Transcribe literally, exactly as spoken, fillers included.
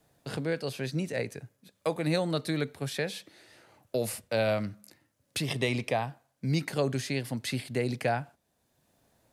gebeurt als we eens niet eten. Ook een heel natuurlijk proces. Of um, psychedelica, microdoseren van psychedelica.